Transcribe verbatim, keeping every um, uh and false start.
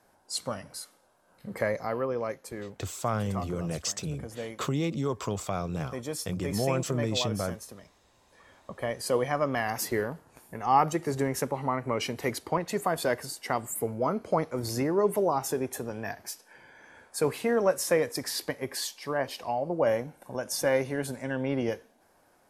Springs. Okay, I really like to to find to your next team. They, Create your profile now just, and get more information by. Sense to me. Okay, so we have a mass here. An object is doing simple harmonic motion. Takes zero point two five seconds to travel from one point of zero velocity to the next. So here, let's say it's, it's stretched all the way. Let's say here's an intermediate